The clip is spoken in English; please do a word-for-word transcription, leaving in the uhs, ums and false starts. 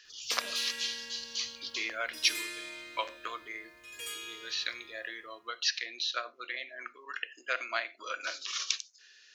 They are Jude, Otto Dave Leveson, Gary Roberts, Ken Sabourin, and goaltender Mike Vernon.